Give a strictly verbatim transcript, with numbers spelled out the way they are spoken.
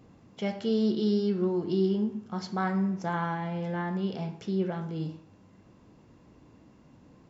Jackie Yi Ru Ying Osman Zailani and P Ramlee